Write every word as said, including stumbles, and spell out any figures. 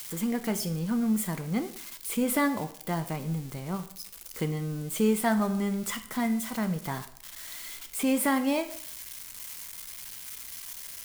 또 생각할 수 있는 형용사로는 세상 없다가 있는데요. 그는 세상 없는 착한 사람이다. 세상에